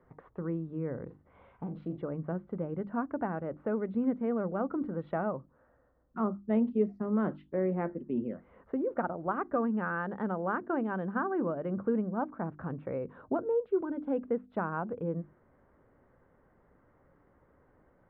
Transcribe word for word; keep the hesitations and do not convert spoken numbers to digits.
next three years. And she joins us today to talk about it. So Regina Taylor, welcome to the show. Oh, thank you so much. Very happy to be here. So you've got a lot going on and a lot going on in Hollywood, including Lovecraft Country. What made you want to take this job in